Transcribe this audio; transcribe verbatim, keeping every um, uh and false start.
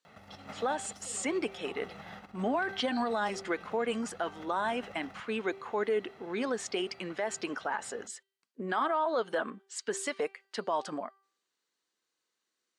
Plus syndicated, more generalized recordings of live and pre-recorded real estate investing classes, not all of them specific to Baltimore.